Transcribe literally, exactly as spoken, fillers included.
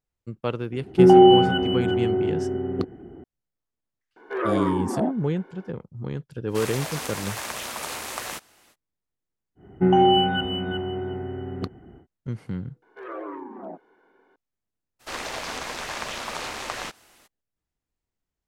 un par de días que son como ese tipo de Airbnb así. Y sí, muy entretenido, muy entretenido. Podría intentarlo. Ujú.